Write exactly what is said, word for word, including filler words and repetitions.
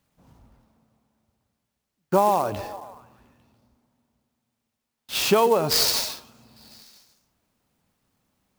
God, show us